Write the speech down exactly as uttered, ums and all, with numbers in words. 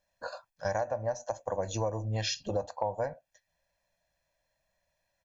Rada Miasta wprowadziła również dodatkowe